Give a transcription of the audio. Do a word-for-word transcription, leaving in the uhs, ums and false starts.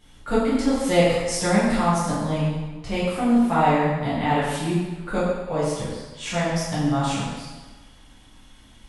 Cook until thick, stirring constantly. Take from the fire and add a few cooked oysters, shrimps, and mushrooms.